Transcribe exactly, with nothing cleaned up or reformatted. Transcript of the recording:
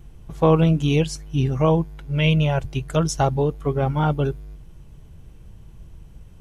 The following years he wrote many articles about programmable